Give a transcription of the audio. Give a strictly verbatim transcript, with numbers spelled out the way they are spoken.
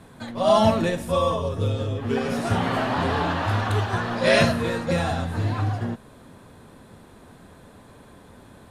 Only for the best. F is got